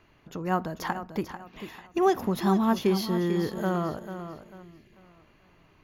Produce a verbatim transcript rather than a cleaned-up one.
主要的产地。因为苦橙花其实呃